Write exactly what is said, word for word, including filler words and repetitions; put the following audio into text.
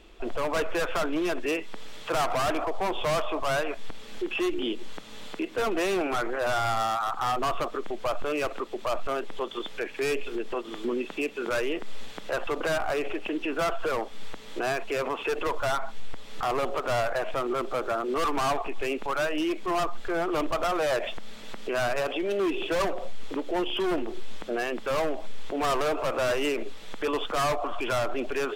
Então vai ter essa linha de trabalho que o consórcio vai seguir. E também uma, a, a nossa preocupação e a preocupação de todos os prefeitos, de todos os municípios aí, é sobre a, a eficientização, né? Que é você trocar a lâmpada, essa lâmpada normal que tem por aí, por uma lâmpada L E D. É a, é a diminuição do consumo, né? Então, uma lâmpada aí, pelos cálculos que já as empresas